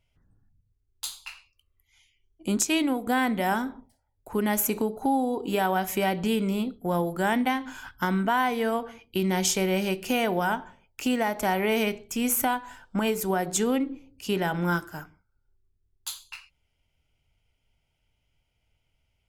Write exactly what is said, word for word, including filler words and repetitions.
Nchini Uganda kuna sikukuu ya wafiadini wa Uganda ambayo inasherehekewa kila tarehe tisa mwezi wa Juni kila mwaka.